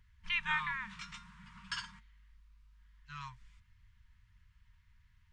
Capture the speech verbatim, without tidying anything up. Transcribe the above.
Cheeseburger! No.